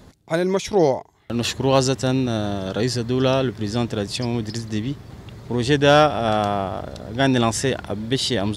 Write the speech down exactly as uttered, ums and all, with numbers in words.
عن المشروع. نشكر غازة رئيس الدولة البريزيدنت تراديسيون إدريس ديبي. البروجي ده كان لانسي باش